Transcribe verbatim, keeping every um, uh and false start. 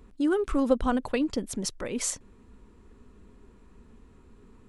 You improve upon acquaintance, Miss Brace.